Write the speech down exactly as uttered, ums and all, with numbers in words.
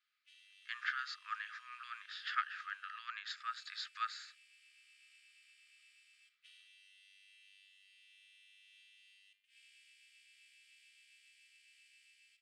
Interest on a home loan is charged when the loan is first disbursed.